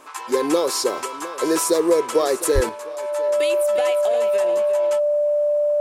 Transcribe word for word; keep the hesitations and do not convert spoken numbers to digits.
You know, sir. And it's a road boy thing. Beats by Oven.